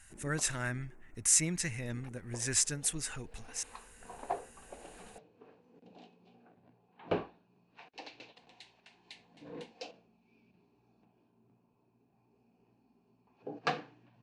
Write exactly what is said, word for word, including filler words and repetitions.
For a time, it seemed to him that resistance was hopeless.